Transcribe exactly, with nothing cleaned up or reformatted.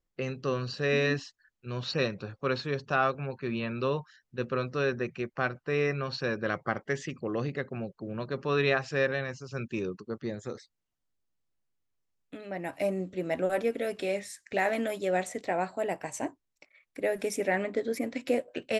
Entonces, no sé, entonces por eso yo estaba como que viendo de pronto desde qué parte, no sé, de la parte psicológica, como que uno que podría hacer en ese sentido. ¿Tú qué piensas? Mm, Bueno, en primer lugar, yo creo que es clave no llevarse trabajo a la casa. Creo que si realmente tú sientes que